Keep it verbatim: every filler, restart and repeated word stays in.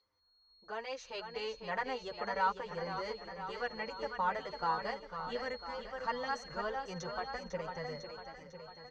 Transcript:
கணேஷ் ஹெக்டே நடன இயக்குனராக இருந்து இவர் நடித்த பாடலுக்காக இவருக்கு "கல்லாஸ் கேர்ள்" என்ற பட்டம் கிடைத்தது.